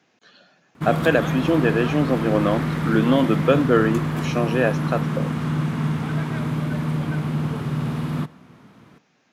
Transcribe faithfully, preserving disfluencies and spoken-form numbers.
Après la fusion des régions environnantes, le nom de Bunbury fut changé à Stratford.